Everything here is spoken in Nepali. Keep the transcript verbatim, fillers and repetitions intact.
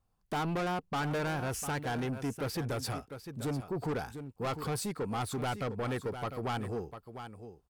ताम्बडा पाण्डरा रस्साका निम्ति प्रसिद्ध छ, जुन कुखुरा वा खसीको मासुबाट बनेको पकवान हो।